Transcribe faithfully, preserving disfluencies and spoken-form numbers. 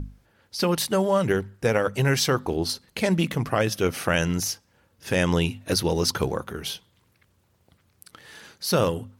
So it's no wonder that our inner circles can be comprised of friends, family, as well as coworkers. So